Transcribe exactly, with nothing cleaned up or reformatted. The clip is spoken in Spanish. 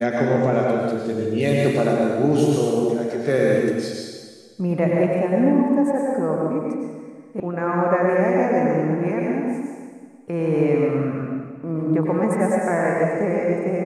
Ya como para tu entretenimiento, para tu gusto, ¿a qué te dedicas? Mira, este año me gusta hacer CrossFit, una hora diaria de lunes a viernes. Eh, yo comencé a hacer este, este